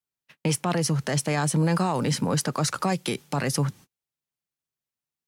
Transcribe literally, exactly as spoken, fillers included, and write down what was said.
niistä parisuhteista jää semmoinen kaunis muisto, koska kaikki parisuhteet